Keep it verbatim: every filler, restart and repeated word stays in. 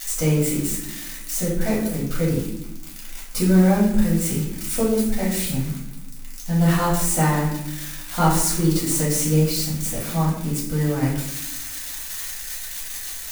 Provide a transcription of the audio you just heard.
Stacey's, so proudly pretty, to her own posy, full of perfume, and the half-sad, half-sweet associations that haunt these blue-eyed